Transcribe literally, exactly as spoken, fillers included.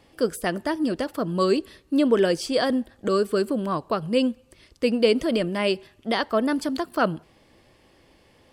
cực sáng tác nhiều tác phẩm mới như một lời tri ân đối với vùng mỏ Quảng Ninh. Tính đến thời điểm này, đã có năm trăm tác phẩm